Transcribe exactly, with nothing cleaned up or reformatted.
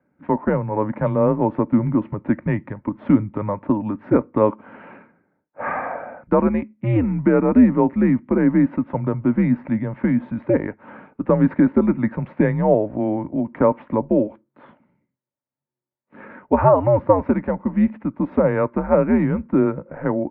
situationer där vi kan lära oss att umgås med tekniken på ett sunt och naturligt sätt, där, där den är inbäddad i vårt liv på det viset som den bevisligen fysiskt är. Utan vi ska istället liksom stänga av och, och kapsla bort. Och här någonstans är det kanske viktigt att säga att det här är ju inte H